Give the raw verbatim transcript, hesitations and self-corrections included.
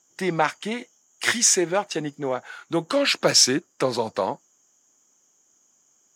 c'était marqué Chris Evert, Yannick Noah. Donc quand je passais de temps en temps,